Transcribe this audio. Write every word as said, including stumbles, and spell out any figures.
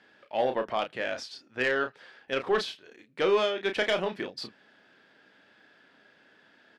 all of our podcasts there. And of course, go uh, go check out Home Field. So